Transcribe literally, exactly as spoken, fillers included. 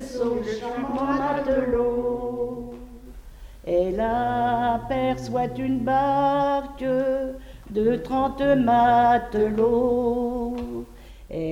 Au charmant matelot, elle aperçoit une barque de trente matelots.